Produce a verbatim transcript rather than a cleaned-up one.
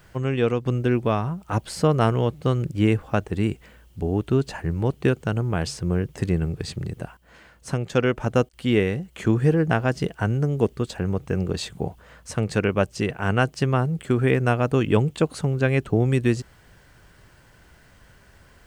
오늘 여러분들과 앞서 나누었던 예화들이 모두 잘못되었다는 말씀을 드리는 것입니다. 상처를 받았기에 교회를 나가지 않는 것도 잘못된 것이고, 상처를 받지 않았지만 교회에 나가도 영적 성장에 도움이 되지